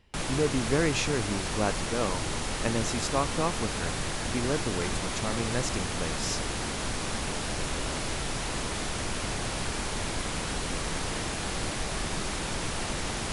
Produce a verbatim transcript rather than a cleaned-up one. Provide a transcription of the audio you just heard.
You may be very sure he was glad to go, and as he stalked off with her, he led the way to a charming nesting place.